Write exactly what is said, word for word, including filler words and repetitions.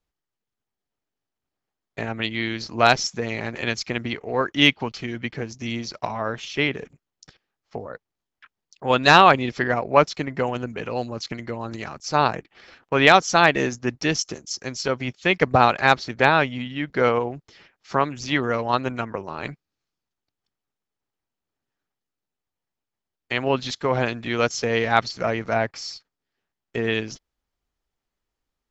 And I'm going to use less than, and it's going to be or equal to because these are shaded for it. Well, now I need to figure out what's going to go in the middle and what's going to go on the outside. Well, the outside is the distance. And so if you think about absolute value, you go from zero on the number line. And we'll just go ahead and do, let's say, absolute value of x is